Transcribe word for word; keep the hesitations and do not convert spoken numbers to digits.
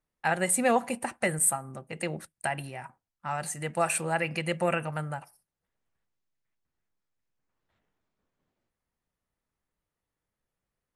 A ver, decime vos qué estás pensando, qué te gustaría. A ver si te puedo ayudar, en qué te puedo recomendar.